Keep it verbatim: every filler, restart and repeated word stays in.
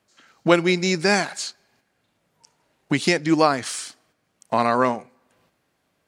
when we need that. We can't do life on our own.